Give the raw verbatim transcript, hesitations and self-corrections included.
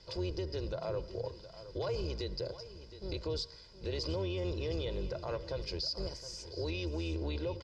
we did in the Arab world. Why he did that? Mm. Because there is no un union in the Arab countries. Yes. We, we, we look